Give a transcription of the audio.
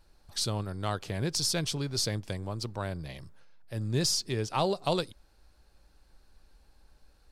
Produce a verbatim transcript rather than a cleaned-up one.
naloxone or Narcan. It's essentially the same thing. One's a brand name. And this is, I'll, I'll let you.